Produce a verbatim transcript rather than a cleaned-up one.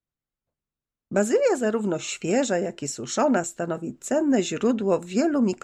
Bazylia zarówno świeża, jak i suszona stanowi cenne źródło wielu mikroorganizmów.